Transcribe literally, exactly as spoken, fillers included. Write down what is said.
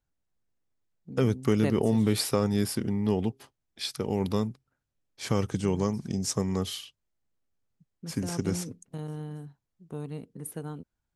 Evet, Hmm, böyle bir on beş raptir. saniyesi ünlü olup işte oradan şarkıcı olan Evet. insanlar Mesela silsilesi. benim eee, böyle liseden